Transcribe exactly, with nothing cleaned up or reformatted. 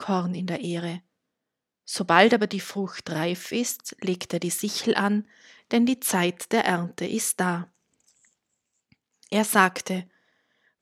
Korn in der Ähre. Sobald aber die Frucht reif ist, legt er die Sichel an, denn die Zeit der Ernte ist da. Er sagte: